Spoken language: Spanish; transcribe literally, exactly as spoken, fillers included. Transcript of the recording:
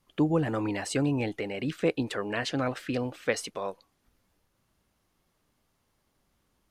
Obtuvo la nominación en el Tenerife International Film Festival.